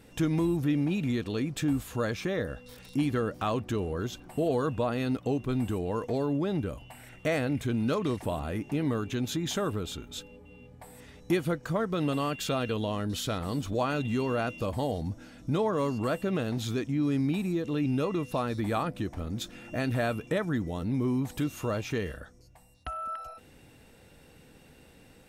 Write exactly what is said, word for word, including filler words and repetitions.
to move immediately to fresh air, either outdoors or by an open door or window, and to notify emergency services. If a carbon monoxide alarm sounds while you're at the home, NORA recommends that you immediately notify the occupants and have everyone move to fresh air.